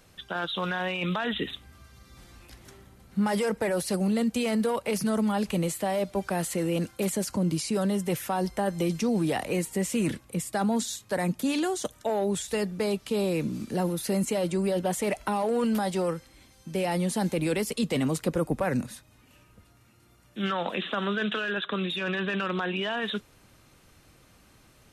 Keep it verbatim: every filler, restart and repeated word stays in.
esta zona de embalses. Mayor, pero según le entiendo, es normal que en esta época se den esas condiciones de falta de lluvia. Es decir, ¿estamos tranquilos o usted ve que la ausencia de lluvias va a ser aún mayor de años anteriores y tenemos que preocuparnos? No, estamos dentro de las condiciones de normalidad. Eso